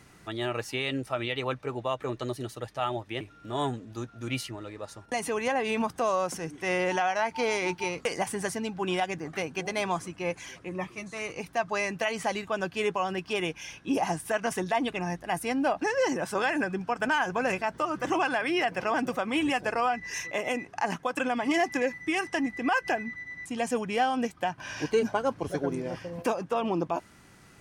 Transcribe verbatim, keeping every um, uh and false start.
Mañana recién, familiares igual preocupados preguntando si nosotros estábamos bien. No, du durísimo lo que pasó. La inseguridad la vivimos todos. Este, la verdad que, que la sensación de impunidad que, te, que tenemos y que la gente esta puede entrar y salir cuando quiere, por donde quiere y hacernos el daño que nos están haciendo. Desde los hogares no te importa nada. Vos lo dejás todo, te roban la vida, te roban tu familia, te roban en, en, a las cuatro de la mañana te despiertan y te matan. ¿Y la seguridad dónde está? ¿Ustedes pagan por seguridad? Todo, todo el mundo paga.